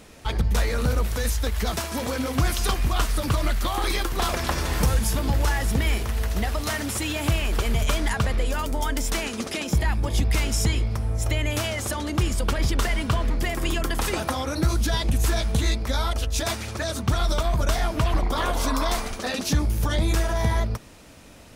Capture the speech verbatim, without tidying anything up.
I can play a little fisticuff, but when the whistle pops, I'm gonna call you bluff. Words from a wise man, never let them see your hand. In the end, I bet they all gon' understand. You can't stop what you can't see. Standing here, it's only me, so place your bet and go prepare for your defeat. I thought a new jacket said, kid, guard your check. There's a brother over there, wanna bounce your neck. Ain't you afraid of that?